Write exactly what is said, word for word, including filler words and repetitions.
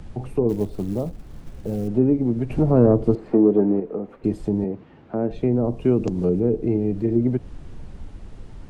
çok zorbasında. Ee, dediği gibi bütün hayatı sinirini, öfkesini, her şeyini atıyordum böyle. Ee, deli gibi